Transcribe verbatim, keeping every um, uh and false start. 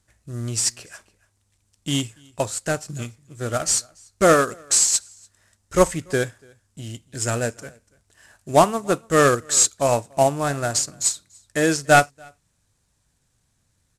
niskie. I ostatni wyraz, perks, profity i zalety. One of the perks of online lessons is that